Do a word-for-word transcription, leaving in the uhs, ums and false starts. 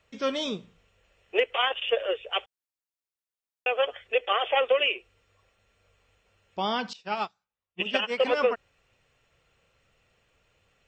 तो नहीं नहीं पांच नहीं पांच साल थोड़ी पांच मुझे देखना पड़ेगा।